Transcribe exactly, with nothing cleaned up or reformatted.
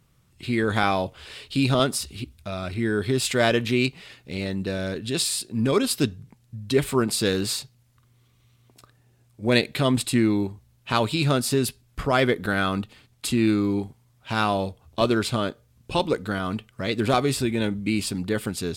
hear how he hunts, uh, hear his strategy, and uh, just notice the differences when it comes to how he hunts his private ground to how others hunt public ground, right? There's obviously going to be some differences.